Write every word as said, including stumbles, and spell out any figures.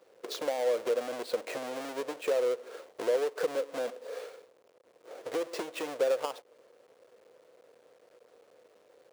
smaller, get them into some community with each other, lower commitment, good teaching, better hospital.